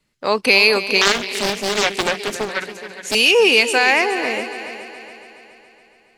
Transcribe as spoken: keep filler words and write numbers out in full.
Ok, ok. Sí, sí, la atinaste súper. Sí, esa es.